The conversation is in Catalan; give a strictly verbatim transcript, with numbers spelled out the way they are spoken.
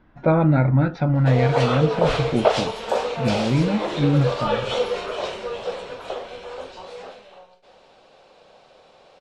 Estaven armats amb una llarga llança de sepulcre, javelina i una espada.